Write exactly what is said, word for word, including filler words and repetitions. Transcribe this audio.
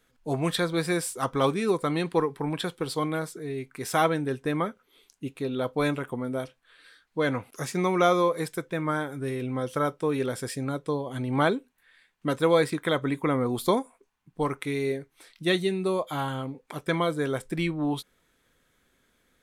o muchas veces aplaudido también por, por muchas personas eh, que saben del tema y que la pueden recomendar. Bueno, haciendo a un lado este tema del maltrato y el asesinato animal, me atrevo a decir que la película me gustó, porque ya yendo a, a temas de las tribus,